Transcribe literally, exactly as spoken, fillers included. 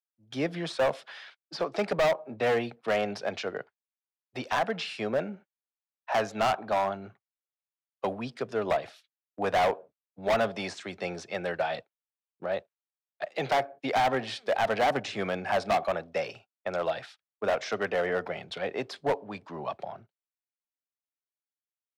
Give yourself... So think about dairy, grains, and sugar. The average human has not gone a week of their life without one of these three things in their diet, right? In fact, the average, the average, average human has not gone a day in their life without sugar, dairy, or grains, right? It's what we grew up on.